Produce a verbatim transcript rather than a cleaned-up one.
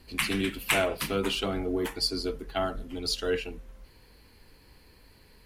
continued to fail, further showing the weaknesses of the current administration.